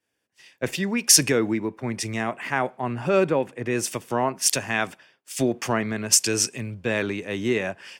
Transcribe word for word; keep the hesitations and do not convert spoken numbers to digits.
A few weeks ago, we were pointing out how unheard of it is for France to have four prime ministers in barely a year.